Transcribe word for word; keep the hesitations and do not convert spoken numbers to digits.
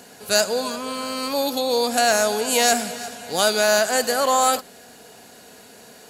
فأمه هاوية وما أدراك